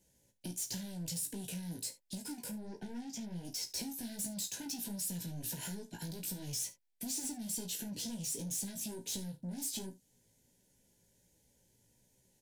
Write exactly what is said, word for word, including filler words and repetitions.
It's time to speak out. You can call oh eight oh eight, two thousand, twenty-four seven for help and advice. This is a message from police in South Yorkshire, West Yorkshire.